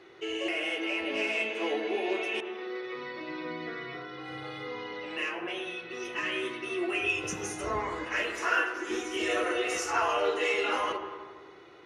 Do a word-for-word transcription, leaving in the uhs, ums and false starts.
Now maybe I'll be way too strong. I can't be fearless all day long.